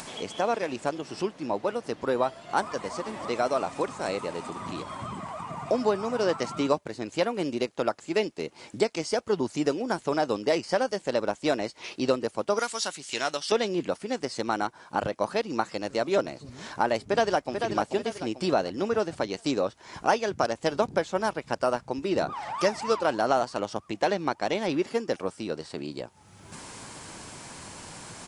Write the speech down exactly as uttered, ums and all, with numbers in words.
estaba realizando sus últimos vuelos de prueba antes de ser entregado a la Fuerza Aérea de Turquía. Un buen número de testigos presenciaron en directo el accidente, ya que se ha producido en una zona donde hay salas de celebraciones y donde fotógrafos aficionados suelen ir los fines de semana a recoger imágenes de aviones. A la espera de la confirmación definitiva del número de fallecidos, hay al parecer dos personas rescatadas con vida, que han sido trasladadas a los hospitales Macarena y Virgen del Rocío de Sevilla.